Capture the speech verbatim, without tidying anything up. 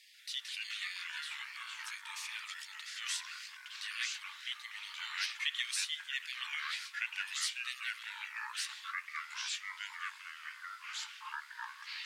titre familial, bien sûr, on rêve de faire le grand opus en direct pour le prix du Ménage. Et puis lui aussi, il est parmi nous pour son dernier rôle au cinéma.